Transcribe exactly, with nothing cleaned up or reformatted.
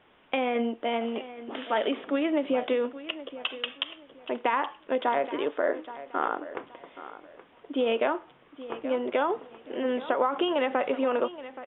and then just lightly squeeze, and if you have to, like that, which I have to do for um, Diego, you can go, and then start walking, and if, I, if you want to go